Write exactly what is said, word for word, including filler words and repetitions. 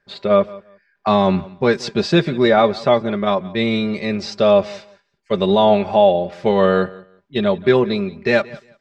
stuff. Um, but specifically, I was talking about being in stuff for the long haul, for, you know, building depth